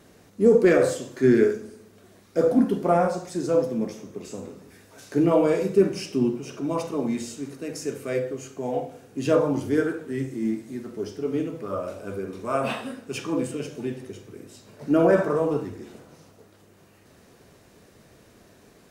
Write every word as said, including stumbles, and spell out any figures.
Eu penso que, a curto prazo, precisamos de uma reestruturação da dívida, que não é, e temos estudos que mostram isso e que têm que ser feitos com, e já vamos ver, e, e, e depois termino para haver debate, as condições políticas para isso. Não é perdão da dívida.